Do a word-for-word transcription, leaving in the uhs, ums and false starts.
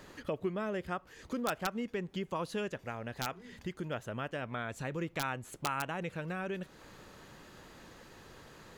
ขอบคุณมากเลยครับคุณหวัดครับนี่เป็นกิฟต์วอลเชอร์จากเรานะครับที่คุณหวัดสามารถจะมาใช้บริการสปาได้ในครั้งหน้าด้วยนะ